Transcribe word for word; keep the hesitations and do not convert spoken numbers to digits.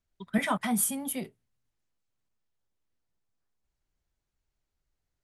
我很少看新剧。